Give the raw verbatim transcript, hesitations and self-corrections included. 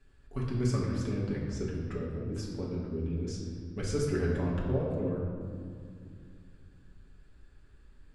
Quite a misunderstanding, said Hoopdriver with splendid readiness. My sister had gone to Lochinvar.